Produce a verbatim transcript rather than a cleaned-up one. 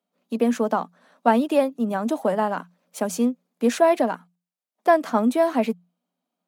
一边说道：“晚一点你娘就回来了，小心别摔着了。”但唐娟还是